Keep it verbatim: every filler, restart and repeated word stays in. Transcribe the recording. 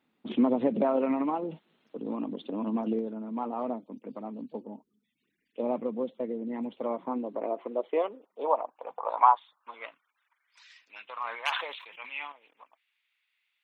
es más ajetreado de lo normal, porque bueno, pues tenemos más lío de lo normal ahora, preparando un poco toda la propuesta que veníamos trabajando para la fundación, y bueno, pero por lo demás, muy bien. En el entorno de viajes, que es lo mío, y bueno,